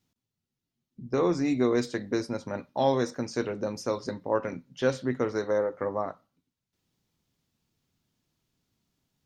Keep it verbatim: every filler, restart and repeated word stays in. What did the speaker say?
Those egoistic businessmen always consider themselves important just because they wear a cravat.